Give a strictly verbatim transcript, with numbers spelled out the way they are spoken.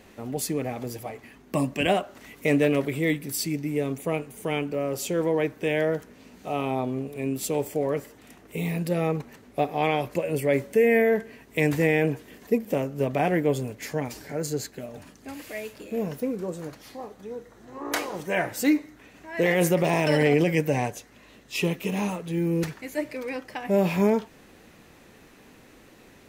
Um, we'll see what happens if I bump it up. And then over here you can see the um, front front uh, servo right there, um, and so forth. And um, uh, on-off buttons right there. And then I think the, the battery goes in the trunk. How does this go? Don't break it. Yeah, I think it goes in the trunk, dude. Oh, there, see? There's the battery. Look at that. Check it out, dude. It's like a real car. Uh-huh.